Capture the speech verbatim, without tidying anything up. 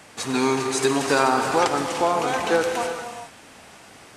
C'était monté à quoi, vingt-trois, vingt-quatre?